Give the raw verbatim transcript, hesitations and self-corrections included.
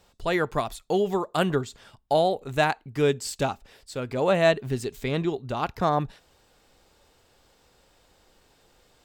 player props, over-unders, all that good stuff. So go ahead, visit FanDuel dot com.